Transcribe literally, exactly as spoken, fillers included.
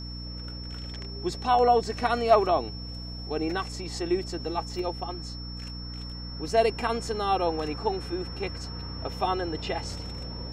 Was Paolo Di Canio wrong when he Nazi saluted the Lazio fans? Was Eric Cantona wrong when he kung fu kicked a fan in the chest?